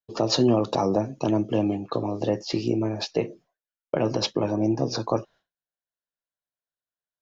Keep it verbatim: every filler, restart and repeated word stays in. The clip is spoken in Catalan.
que el senyor alcalde, tan àmpliament com el dret sigui menester per al desplegament dels acords